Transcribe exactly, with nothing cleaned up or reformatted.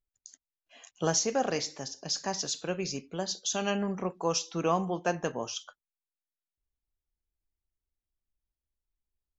Les seves restes, escasses però visibles, són en un rocós turó envoltat de bosc.